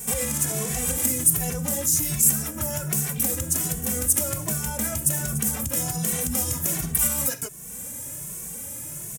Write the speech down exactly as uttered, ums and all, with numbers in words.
Oh, everything's better when she's somewhere. Every time girls go out of town, I fell in love with a girl at the